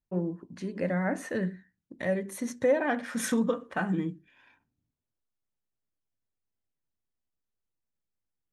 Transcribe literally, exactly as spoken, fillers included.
Pô, de graça, era de se esperar que fosse lotar, né?